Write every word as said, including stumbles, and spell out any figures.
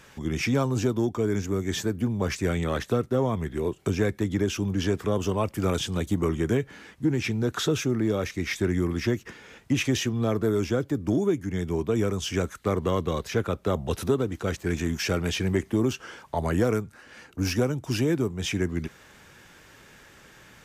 Bugün için yalnızca Doğu Karadeniz bölgesinde dün başlayan yağışlar devam ediyor. Özellikle Giresun, Rize, Trabzon, Artvin arasındaki bölgede gün içinde kısa süreli yağış geçişleri görülecek. İç kesimlerde ve özellikle Doğu ve Güneydoğu'da yarın sıcaklıklar daha da artacak. Hatta batıda da birkaç derece yükselmesini bekliyoruz. Ama yarın rüzgarın kuzeye dönmesiyle birlikte